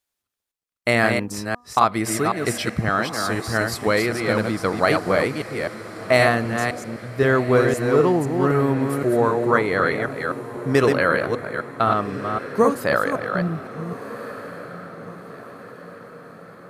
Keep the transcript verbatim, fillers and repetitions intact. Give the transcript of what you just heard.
And obviously, it's your parents, so your parents' way is going to be the right way. And there was little room for gray area, middle area, um, growth area.